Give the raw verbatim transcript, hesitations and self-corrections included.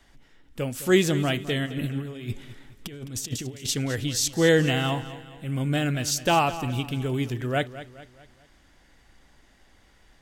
Don't freeze him right there and really give him a situation where he's square now and momentum has stopped and he can go either direction.